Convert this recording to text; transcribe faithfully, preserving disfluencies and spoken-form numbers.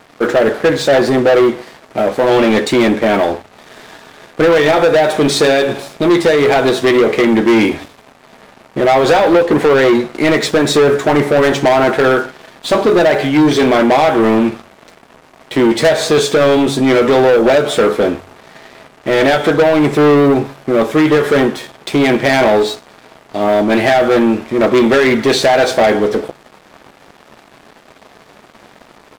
or try to criticize anybody uh, for owning a T N panel. But anyway, now that that's been said, let me tell you how this video came to be. You know, I was out looking for a inexpensive twenty-four inch monitor, something that I could use in my mod room to test systems and, you know, do a little web surfing. And after going through, you know, three different T N panels um, and having, you know, being very dissatisfied with the